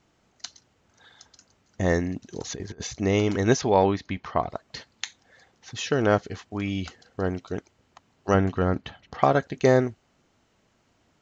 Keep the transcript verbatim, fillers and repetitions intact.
And we'll say this name, and this will always be product. So sure enough, if we run grunt, run grunt product again,